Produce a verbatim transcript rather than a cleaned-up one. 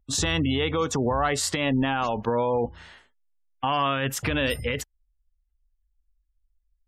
San Diego to where I stand now, bro. Uh, it's gonna, it's